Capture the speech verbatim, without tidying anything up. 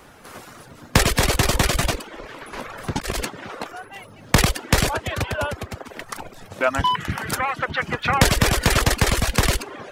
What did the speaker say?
Cross objective charge.